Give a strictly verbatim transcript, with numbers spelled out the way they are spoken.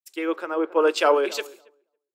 kanały poleciały. Jeszcze